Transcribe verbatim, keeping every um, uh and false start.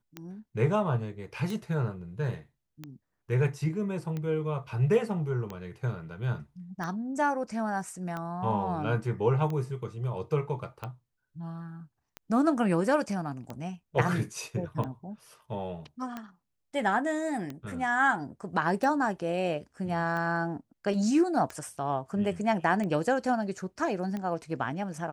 음, 내가 만약에 다시 태어났는데 음. 내가 지금의 성별과 반대의 성별로 만약에 태어난다면 남자로 어, 태어났으면, 나는 지금 뭘 하고 있을 것이며 어떨 것 같아? 아, 너는 그럼 여자로 태어나는 거네. 어, 그렇지. 남자로 어, 태어나고. 어, 아, 근데 나는 응, 그냥 그 막연하게 응, 그냥, 그러니까 이유는 없었어. 근데 응, 그냥 나는 여자로 태어난 게 좋다 이런 생각을 되게 많이 하면서